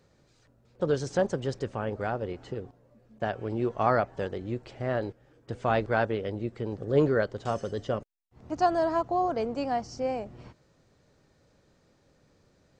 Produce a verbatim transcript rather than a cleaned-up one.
So there's a sense of just defying gravity too, that when you are up there that you can defy gravity and you can linger at the top of the jump. 회전을 하고 랜딩할 시에